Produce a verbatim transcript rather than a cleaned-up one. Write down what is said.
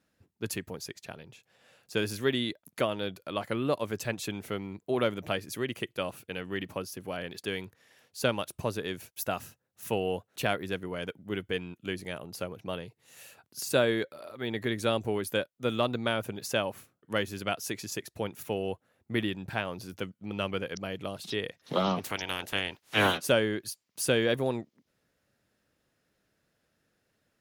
the two point six challenge. So this has really garnered like a lot of attention from all over the place. It's really kicked off in a really positive way, and it's doing so much positive stuff for charities everywhere that would have been losing out on so much money. So, I mean, a good example is that the London Marathon itself raises about sixty-six point four million pounds is the number that it made last year. Wow. In twenty nineteen. Yeah. So, so everyone